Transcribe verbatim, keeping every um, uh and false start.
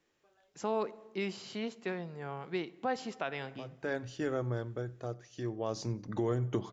So is she still in your... Wait, why is she studying again? But then he remembered that he wasn't going to